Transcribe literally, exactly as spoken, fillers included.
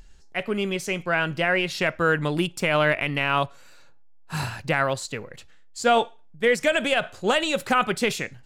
Equanimeous Saint Brown, Darius Shepard, Malik Taylor, and now Daryl Stewart. So there's going to be a plenty of competition